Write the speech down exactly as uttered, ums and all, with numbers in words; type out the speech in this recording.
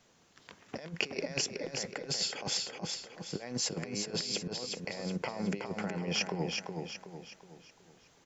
M K S Backus hosts Land Surveyors Board and Palmview Primary School.